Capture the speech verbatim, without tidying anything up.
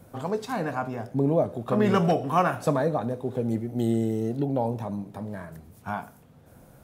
เขาไม่ใช่นะครับพี่มึงรู้ป่ะกูเขามีระบบเขานะสมัยก่อนเนี่ยกูเคยมีมีลูกน้องทำทำงาน